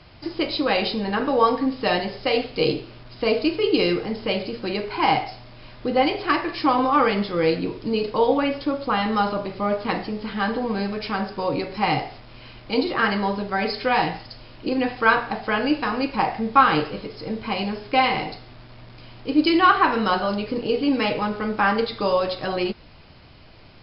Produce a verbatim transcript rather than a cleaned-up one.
In this situation, the number one concern is safety. Safety for you and safety for your pet. With any type of trauma or injury, you need always to apply a muzzle before attempting to handle, move or transport your pet. Injured animals are very stressed. Even a, fr a friendly family pet can bite if it's in pain or scared. If you do not have a muzzle, you can easily make one from bandage, gauze, a leaf,